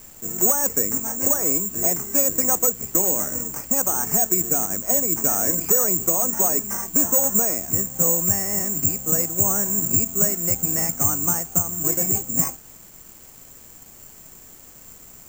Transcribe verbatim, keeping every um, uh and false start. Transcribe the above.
laughing, playing, and dancing up a score. Have a happy time anytime sharing songs like This Old Man. This old man, he played one, he played knick-knack on my thumb with a knick-knack.